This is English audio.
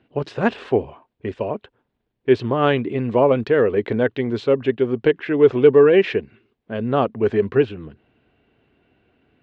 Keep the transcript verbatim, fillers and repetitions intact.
"What's that for?" he thought, his mind involuntarily connecting the subject of the picture with liberation, and not with imprisonment.